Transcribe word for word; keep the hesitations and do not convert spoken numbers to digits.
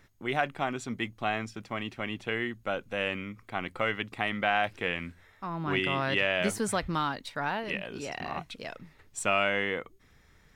We had kind of some big plans for twenty twenty-two, but then kind of COVID came back and oh my we, God. Yeah. This was like March, right? Yeah, this yeah. was March. Yeah. So